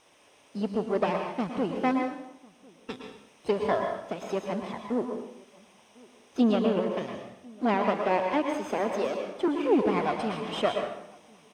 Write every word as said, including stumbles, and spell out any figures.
一步步的让对方，最后再携款坦路。今年六月份，墨尔本的 X 小姐就遇到了这样的事儿。